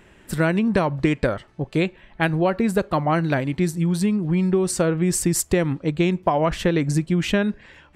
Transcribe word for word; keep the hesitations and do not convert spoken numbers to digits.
It's running the updater, okay? And what is the command line? It is using Windows Service System, again PowerShell execution